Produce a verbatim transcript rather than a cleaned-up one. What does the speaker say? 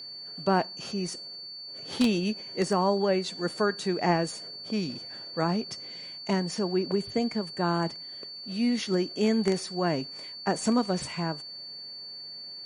but he's he is always referred to as he, right? And so we, we think of God usually in this way. Uh, some of us have